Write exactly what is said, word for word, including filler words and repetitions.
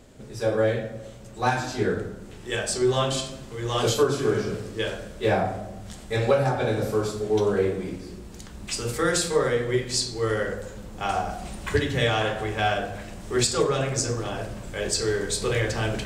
Is that right? Last year. Yeah, so we launched, we launched the first version. Yeah. Yeah. And what happened in the first four or eight weeks? So the first four or eight weeks were uh, pretty chaotic. We had, we were still running Zimride, right? So we were splitting our time between